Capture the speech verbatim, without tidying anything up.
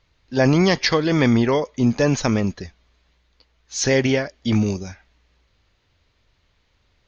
La Niña Chole me miró intensamente, seria y muda.